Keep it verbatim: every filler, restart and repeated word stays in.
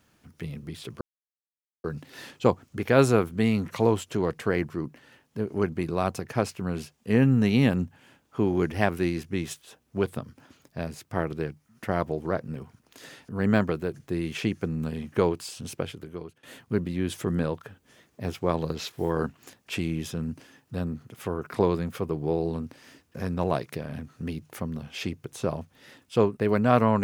being a beast of burden. So because of being close to a trade route, there would be lots of customers in the inn who would have these beasts with them as part of their travel retinue. Remember that the sheep and the goats, especially the goats, would be used for milk as well as for cheese and then for clothing for the wool and, and the like, uh, meat from the sheep itself. So they were not only